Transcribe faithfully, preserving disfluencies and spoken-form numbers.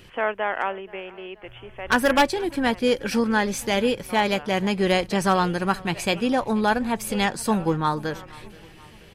Sardar Ali Beyli, Azərbaycan hökuməti jurnalistləri fəaliyyətlərinə görə cəzalandırmaq məqsədi ilə onların həbsinə son qoymalıdır.